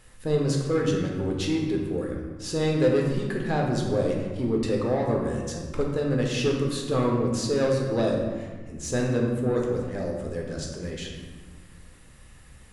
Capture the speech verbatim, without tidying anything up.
famous clergyman who achieved it for him, saying that if he could have his way, he would take all the reds and put them in a ship of stone with sails of lead and send them forth with hell for their destination.